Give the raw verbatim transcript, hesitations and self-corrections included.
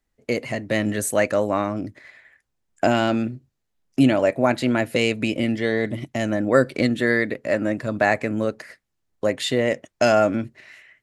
it had been just like a long, um, you know, like watching my fave be injured and then work injured and then come back and look like shit. Um,